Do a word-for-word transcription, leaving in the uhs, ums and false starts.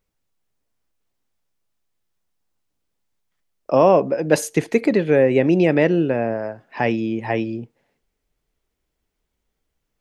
اه ب- بس تفتكر يمين يامال آه، هي هي